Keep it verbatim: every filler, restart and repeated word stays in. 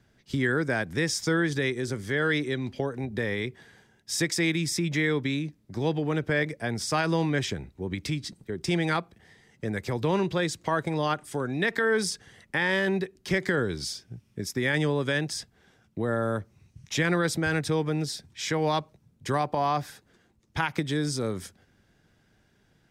here that this Thursday is a very important day. six eighty C J O B, Global Winnipeg, and Siloam Mission will be te- teaming up in the Kildonan Place parking lot for Knickers and Kickers. It's the annual event where generous Manitobans show up, drop off packages of